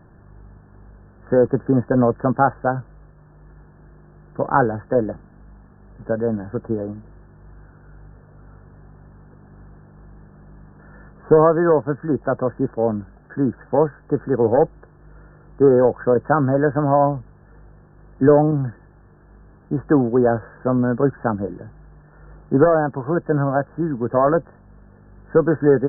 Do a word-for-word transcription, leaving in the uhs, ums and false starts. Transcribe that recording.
Säkert finns det något som passar på alla ställen utav denna sortering. Så har vi då förflyttat oss ifrån Flygsfors till Flerohopp. Det är också ett samhälle som har lång historia som brukssamhälle. I början på sjuttonhundratjugotalet så beslöt